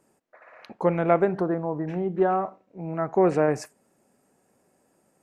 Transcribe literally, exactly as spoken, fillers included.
Con l'avvento dei nuovi media, una cosa è